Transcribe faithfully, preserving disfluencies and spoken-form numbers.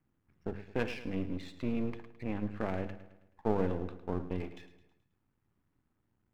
The fish may be steamed, pan-fried, broiled, or baked.